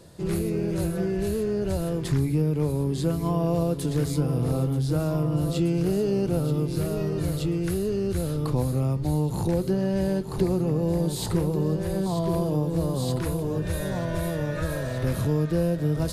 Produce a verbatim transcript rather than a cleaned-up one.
توی روزنات زن زنجیرم کارمو خودت درست کن، به خودت